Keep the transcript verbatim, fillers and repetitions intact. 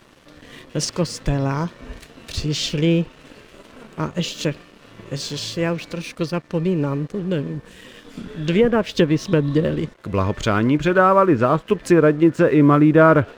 z kostela přišli a ještě, ještě já už trošku zapomínám, to nevím. Dvě návštěvy jsme měli. K blahopřání předávali zástupci radnice i malý dar.